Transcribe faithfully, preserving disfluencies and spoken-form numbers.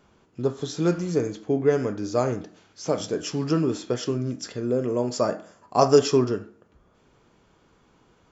the facilities and its programmes are designed such that children with special needs can learn alongside other children